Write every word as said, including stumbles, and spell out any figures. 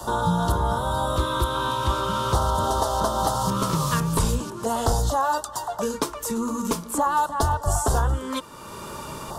I take that chop, look to the top, the sun.